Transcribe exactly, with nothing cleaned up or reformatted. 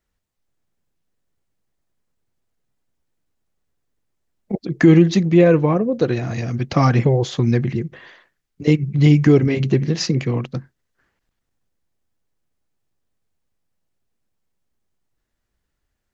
Görülecek bir yer var mıdır ya? Yani bir tarihi olsun ne bileyim. Ne, neyi görmeye gidebilirsin ki orada?